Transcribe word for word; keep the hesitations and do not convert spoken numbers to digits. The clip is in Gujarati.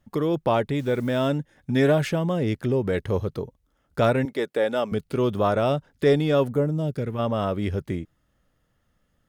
છોકરો પાર્ટી દરમિયાન નિરાશામાં એકલો બેઠો હતો કારણ કે તેના મિત્રો દ્વારા તેની અવગણના કરવામાં આવી હતી.